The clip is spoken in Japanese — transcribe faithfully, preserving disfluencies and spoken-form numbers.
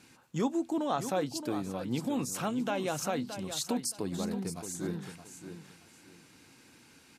呼子の朝市というのは日本三大朝市の一つと言われています。